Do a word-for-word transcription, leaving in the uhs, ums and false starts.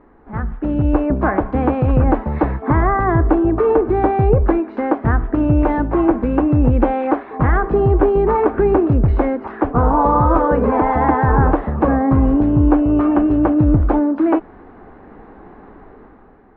Happy birthday, happy B-Day, Freakshit, happy, happy B-Day, happy B-Day, Freakshit, oh yeah, please complete.